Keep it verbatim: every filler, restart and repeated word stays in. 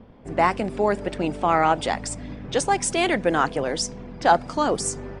back and forth between far objects, just like standard binoculars, to up close.